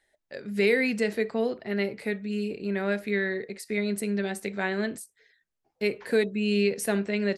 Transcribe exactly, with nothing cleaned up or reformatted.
very difficult. And it could be, you know, if you're experiencing domestic violence, it could be something that